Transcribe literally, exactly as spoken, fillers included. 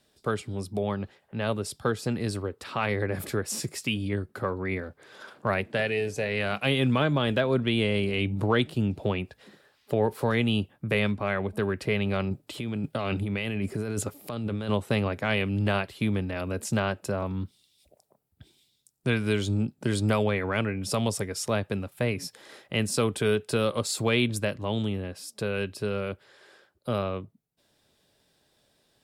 person was born, and now this person is retired after a sixty-year career, right? That is a, uh, in my mind, that would be a, a breaking point for for any vampire with their retaining on human on humanity, because that is a fundamental thing. Like, I am not human now. That's not. Um, there, there's there's no way around it. It's almost like a slap in the face. And so to to assuage that loneliness, to to uh,